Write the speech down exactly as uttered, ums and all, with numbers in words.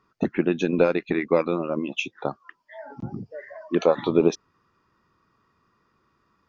i più leggendari che riguardano la mia città: il ratto delle